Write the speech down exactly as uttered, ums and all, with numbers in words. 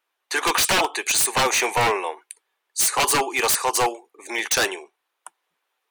Tylko kształty przesuwają się wolno, schodzą i rozchodzą w milczeniu.